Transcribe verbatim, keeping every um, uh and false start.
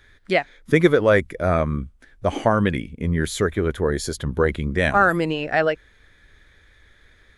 Yeah. Think of it like um, the harmony in your circulatory system breaking down. Harmony. I like